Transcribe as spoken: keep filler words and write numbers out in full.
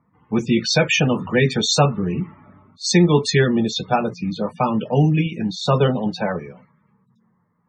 With the exception of Greater Sudbury, single-tier municipalities are found only in southern Ontario.